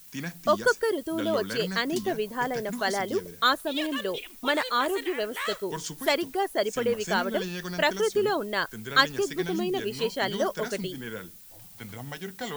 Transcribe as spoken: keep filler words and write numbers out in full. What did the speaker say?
ఒక్కొక్క ఋతువులో వచ్చే అనేక విధాలైన ఫలాలు ఆ సమయంలో మన ఆరోగ్య వ్యవస్థకు సరిగ్గా సరిపడేవి కావడం ప్రకృతిలో ఉన్న అత్యద్భుతమైన విశేషాల్లో ఒకటి.